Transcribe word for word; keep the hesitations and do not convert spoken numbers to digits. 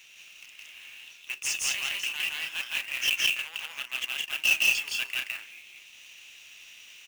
Zwei